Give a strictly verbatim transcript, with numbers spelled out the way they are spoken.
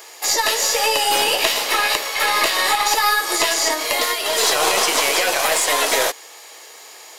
想跟姐姐一样赶快生一个。